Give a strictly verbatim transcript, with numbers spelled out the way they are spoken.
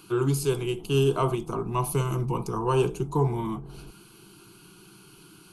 Luis Enrique a véritablement fait un bon travail. Un truc comme